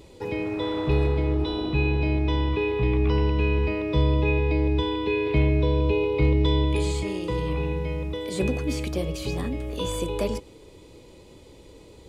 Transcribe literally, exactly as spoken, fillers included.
J'ai beaucoup discuté avec Suzanne et c'est elle